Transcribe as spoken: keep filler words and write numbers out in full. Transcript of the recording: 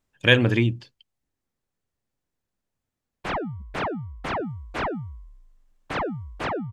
ريال مدريد.